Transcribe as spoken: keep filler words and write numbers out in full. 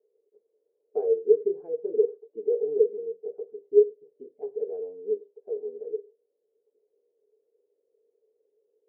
Bei so viel heißer Luft, die der Umweltminister fabriziert, ist die Erderwärmung nicht verwunderlich.